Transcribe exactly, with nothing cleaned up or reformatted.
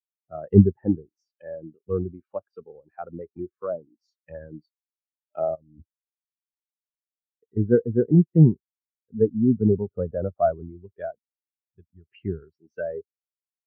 uh, independence and learn to be flexible and how to make new friends. And um, is there is there anything that you've been able to identify when you look at your peers and say,